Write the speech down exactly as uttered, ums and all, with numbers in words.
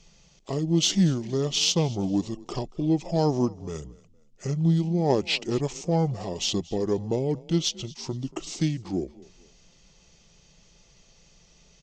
I was here last summer with a couple of Harvard men, and we lodged at a farmhouse about a mile distant from the cathedral.